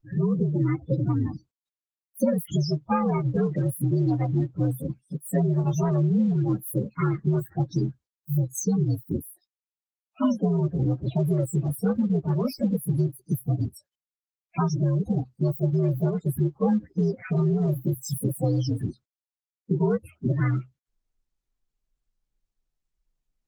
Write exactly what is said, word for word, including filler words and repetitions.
Люди внимательно нас. Девушки же Павла долго сидели в одной позе. Лицо не выражало ни эмоций, а мозг один. Зачем я здесь? Каждое утро я приходила сюда только для того, чтобы сидеть и смотреть. Каждое утро я садилась за офисный комп и хранила здесь часы своей жизни. Год, два.